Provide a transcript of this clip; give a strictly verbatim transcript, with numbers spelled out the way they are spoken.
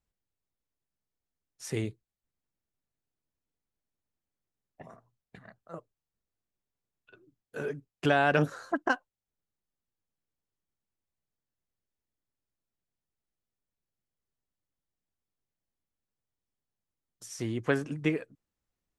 Sí. Eh, claro. Sí, pues